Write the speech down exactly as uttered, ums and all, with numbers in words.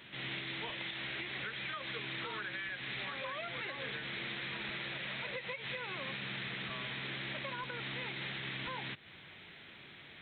Well, there's still some four and a half, four and a half. What did they do?